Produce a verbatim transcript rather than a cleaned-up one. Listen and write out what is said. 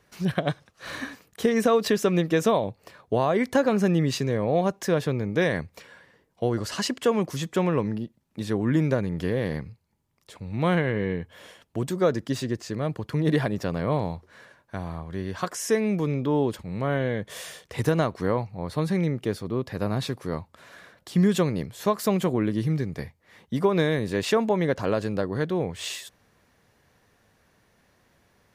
케이 사오칠삼님께서 와 일 타 강사님이시네요. 하트 하셨는데 어 이거 사십 점을 구십 점을 넘기 이제 올린다는 게 정말 모두가 느끼시겠지만 보통 일이 아니잖아요. 아, 우리 학생분도 정말 대단하고요. 어, 선생님께서도 대단하시고요. 김유정님, 수학 성적 올리기 힘든데 이거는 이제 시험 범위가 달라진다고 해도 시...